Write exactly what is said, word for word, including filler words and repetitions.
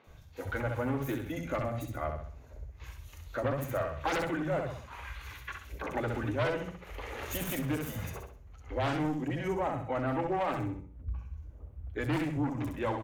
Siapa kena panyotel di Kamatika. Kamatika ala kulli hali. Ala kulli hali sisi mbesi wanu rilio wanu wanambogo wanu edeni hudu ya